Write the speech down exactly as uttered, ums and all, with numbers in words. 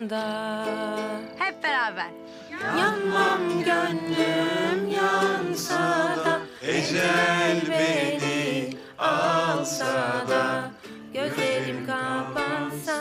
da. Hep beraber. Yanmam gönlüm yansa da, ecel beni alsa da, gözlerim kapansa